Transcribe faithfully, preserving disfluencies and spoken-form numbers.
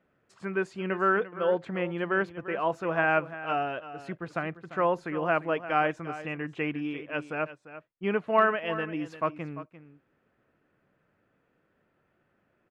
in this universe, the Ultraman universe, but they also have uh, the Super Science Patrol, so you'll have like guys in the standard J D S F uniform, and then these fucking